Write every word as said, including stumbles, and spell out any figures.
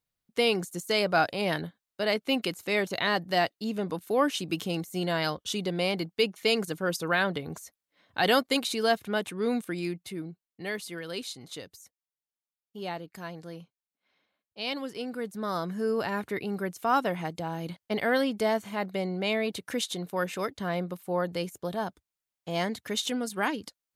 things to say about Anne, but I think it's fair to add that even before she became senile, she demanded big things of her surroundings. I don't think she left much room for you to nurse your relationships," he added kindly. Anne was Ingrid's mom, who, after Ingrid's father had died, an early death, had been married to Christian for a short time before they split up. And Christian was right.